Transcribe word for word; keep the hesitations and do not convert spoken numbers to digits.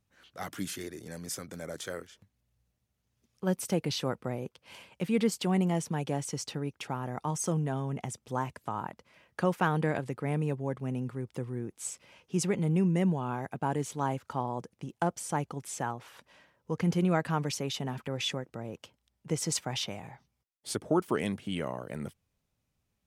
I appreciate it. You know what I mean? Something that I cherish. Let's take a short break. If you're just joining us, my guest is Tariq Trotter, also known as Black Thought, co-founder of the Grammy Award-winning group The Roots. He's written a new memoir about his life called The Upcycled Self. We'll continue our conversation after a short break. This is Fresh Air. Support for N P R and the